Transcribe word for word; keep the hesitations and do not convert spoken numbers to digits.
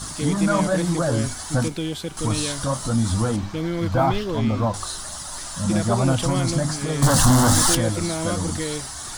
que hoy tiene aprecio, pues intento yo ser con ella lo mismo que conmigo, y, y tampoco mucho más, ¿no? Eh, no te voy a decir nada más porque